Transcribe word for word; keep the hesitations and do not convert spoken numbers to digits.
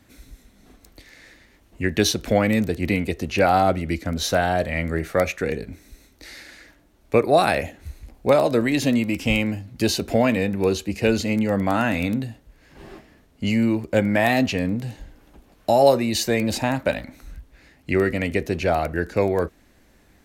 You're disappointed that you didn't get the job. You become sad, angry, frustrated. But why? Well, the reason you became disappointed was because in your mind, you imagined all of these things happening. You were going to get the job, your coworker